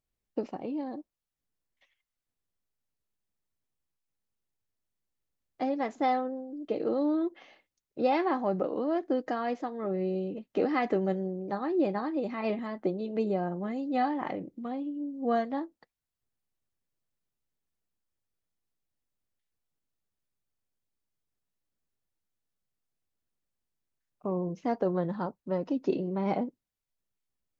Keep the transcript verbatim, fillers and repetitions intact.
Tôi phải uh... Ê mà sao kiểu giá mà hồi bữa tôi coi xong rồi kiểu hai tụi mình nói về nó thì hay rồi ha, tự nhiên bây giờ mới nhớ lại mới quên đó. Ừ, sao tụi mình hợp về cái chuyện mà